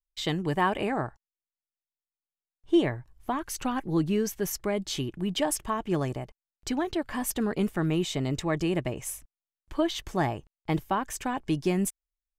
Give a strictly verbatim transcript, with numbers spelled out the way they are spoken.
without error. Here, Foxtrot will use the spreadsheet we just populated to enter customer information into our database. Push play, and Foxtrot begins